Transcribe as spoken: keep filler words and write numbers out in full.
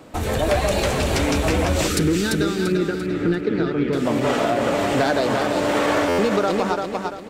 Sebelumnya ada mengidap penyakit nggak orang tua bang? Nggak ada, nggak ada. Ini berapa hari?